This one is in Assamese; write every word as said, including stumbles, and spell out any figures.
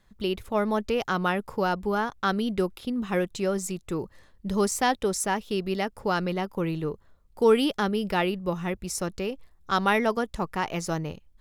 প্লেটফৰ্মতে আমাৰ খোৱা বোৱা আমি দক্ষিণ ভাৰতীয় যিটো ধোচা টোচা সেইবিলাক খোৱা মেলা কৰিলোঁ কৰি আমি গাড়ীত বহাৰ পিছতে আমাৰ লগত থকা এজনে